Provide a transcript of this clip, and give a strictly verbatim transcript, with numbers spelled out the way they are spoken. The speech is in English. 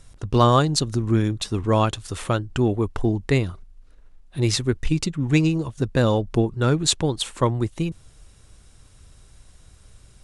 The blinds of the room to the right of the front door were pulled down, and his repeated ringing of the bell brought no response from within.